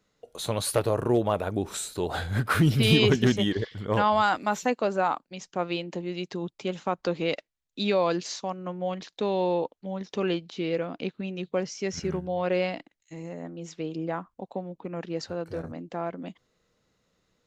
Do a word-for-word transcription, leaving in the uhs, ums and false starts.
Sono stato a Roma ad agosto, quindi Sì, sì, voglio sì. dire, no? No, ma, ma sai cosa mi spaventa più di tutti? È il fatto che io ho il sonno molto, molto leggero e quindi qualsiasi Mm, rumore eh, mi sveglia o comunque non riesco ad ok. addormentarmi.